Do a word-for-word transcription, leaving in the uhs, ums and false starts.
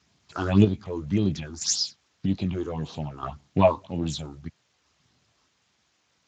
analytical diligence, you can do it over phone now. Well, over Zoom.